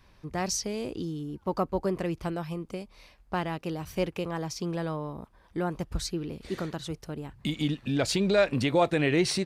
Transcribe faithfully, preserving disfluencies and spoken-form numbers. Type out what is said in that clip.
Y poco a poco entrevistando a gente para que le acerquen a la Singla lo, lo antes posible y contar su historia. ¿Y, y la Singla llegó a tener éxito?